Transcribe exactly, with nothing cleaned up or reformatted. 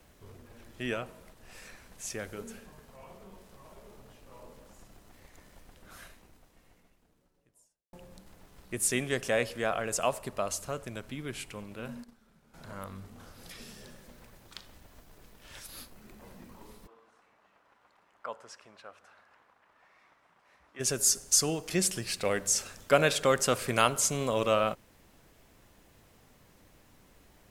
Ja, sehr gut. Jetzt sehen wir gleich, wer alles aufgepasst hat in der Bibelstunde. Ähm Gotteskindschaft. Ihr seid so christlich stolz, gar nicht stolz auf Finanzen oder